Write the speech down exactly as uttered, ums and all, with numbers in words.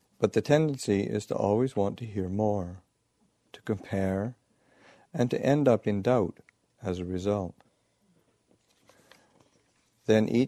But the tendency is to always want to hear more, to compare, and to end up in doubt as a result. Then each